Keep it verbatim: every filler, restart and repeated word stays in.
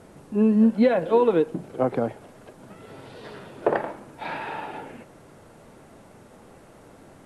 Mm, yeah, all of it. Okay.